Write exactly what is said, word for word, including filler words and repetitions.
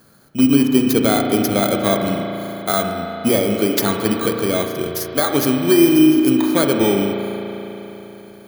We moved into that into that apartment, um, yeah, in Greektown pretty quickly afterwards. That was a really incredible